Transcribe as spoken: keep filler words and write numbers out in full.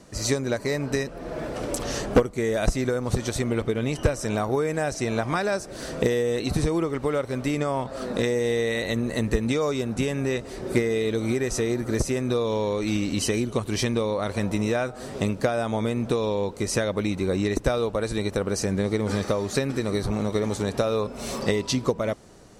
Decisión de la gente, porque así lo hemos hecho siempre los peronistas, en las buenas y en las malas, eh, y estoy seguro que el pueblo argentino eh, en, entendió y entiende que lo que quiere es seguir creciendo y, y seguir construyendo argentinidad en cada momento que se haga política, y el Estado para eso tiene que estar presente. No queremos un Estado ausente, no queremos, no queremos un Estado eh, chico para